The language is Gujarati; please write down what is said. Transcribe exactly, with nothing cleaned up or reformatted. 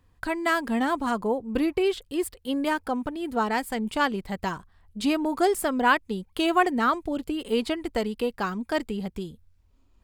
ખંડના ઘણા ભાગો બ્રિટિશ ઈસ્ટ ઇન્ડિયા કંપની દ્વારા સંચાલિત હતા, જે મુઘલ સમ્રાટની કેવળ નામ પૂરતી એજન્ટ તરીકે કામ કરતી હતી.